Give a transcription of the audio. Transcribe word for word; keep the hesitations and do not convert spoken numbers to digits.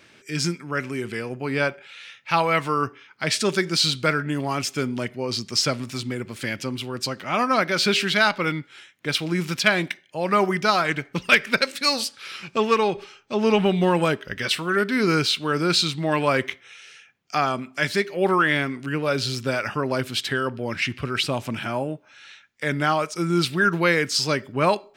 isn't readily available yet. However, I still think this is better nuanced than like, what was it? The Seventh is made up of phantoms, where it's like, I don't know, I guess history's happening. Guess we'll leave the tank. Oh no, we died. Like that feels a little, a little bit more like, I guess we're going to do this, where this is more like, um, I think older Anne realizes that her life is terrible and she put herself in hell. And now it's in this weird way. It's like, well,